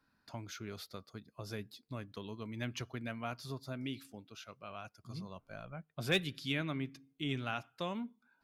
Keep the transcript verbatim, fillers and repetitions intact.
hangsúlyoztad, hogy az egy nagy dolog, ami nem csak, hogy nem változott, hanem még fontosabbá váltak az mm. alapelvek. Az egyik ilyen, amit én láttam,